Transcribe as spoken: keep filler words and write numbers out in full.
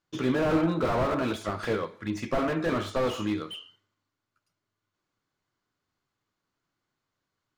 su primer álbum grabado en el extranjero, principalmente en los Estados Unidos.